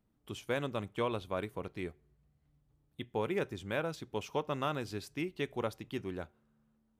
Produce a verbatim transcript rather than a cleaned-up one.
Τους φαίνονταν κιόλας βαρύ φορτίο. Η πορεία της μέρας υποσχόταν να είναι ζεστή και κουραστική δουλειά.